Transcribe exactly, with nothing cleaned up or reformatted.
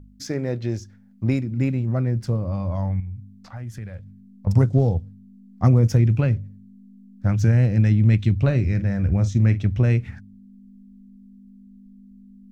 sitting there just leading, leading, running into a, um, how you say that? A brick wall. I'm going to tell you to play. You know what I'm saying? And then you make your play. And then once you make your play,